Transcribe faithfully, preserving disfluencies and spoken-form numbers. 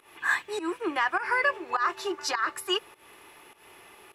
You've never heard of Wacky Jaxie?